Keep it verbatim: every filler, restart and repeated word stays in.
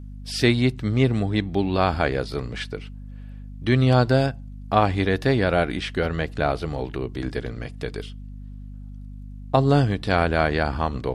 Seyyid Mir Muhibbullah'a yazılmıştır. Dünyada ahirete yarar iş görmek lazım olduğu bildirilmektedir. Allahü Teala'ya hamd